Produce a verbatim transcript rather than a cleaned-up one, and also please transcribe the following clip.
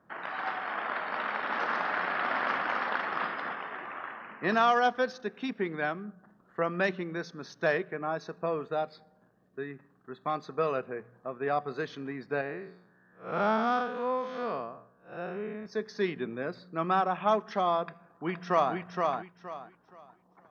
In our efforts to keeping them from making this mistake, and I suppose that's the responsibility of the opposition these days, uh, succeed in this, no matter how hard we try. We try. We try.